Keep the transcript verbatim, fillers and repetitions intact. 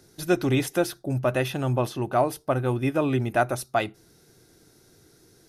Grups de turistes competeixen amb els locals per gaudir del limitat espai.